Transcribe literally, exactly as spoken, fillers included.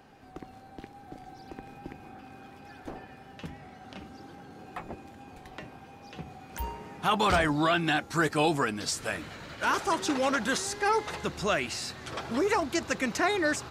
How about I run that prick over in this thing? I thought you wanted to scope the place. We don't get the containers,